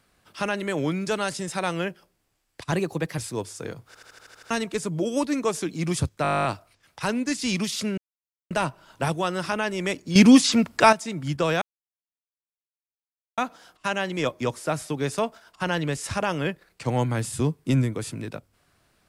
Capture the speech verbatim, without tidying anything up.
하나님의 온전하신 사랑을 바르게 고백할 수가 없어요. 하나님께서 모든 것을 이루셨다, 반드시 이루신다라고 하는 하나님의 이루심까지 믿어야 하나님의 역사 속에서 하나님의 사랑을 경험할 수 있는 것입니다.